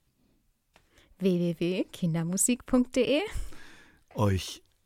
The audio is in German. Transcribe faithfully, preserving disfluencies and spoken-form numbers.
w w w punkt kindermusik punkt d e euch